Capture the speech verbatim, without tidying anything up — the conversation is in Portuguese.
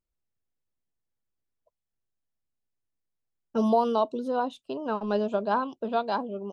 O Monopoly eu acho que não, mas eu jogava, eu jogava jogo